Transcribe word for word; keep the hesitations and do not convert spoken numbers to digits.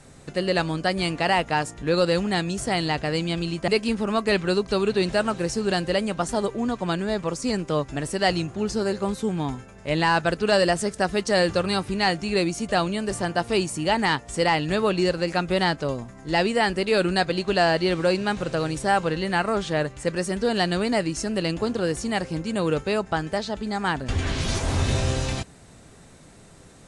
Hotel de la Montaña en Caracas, luego de una misa en la Academia Militar. INDEC informó que el Producto Bruto Interno creció durante el año pasado uno coma nueve por ciento, merced al impulso del consumo. En la apertura de la sexta fecha del torneo final, Tigre visita a Unión de Santa Fe y si gana, será el nuevo líder del campeonato. La vida anterior, una película de Ariel Broidman protagonizada por Elena Roger, se presentó en la novena edición del Encuentro de Cine Argentino Europeo Pantalla Pinamar.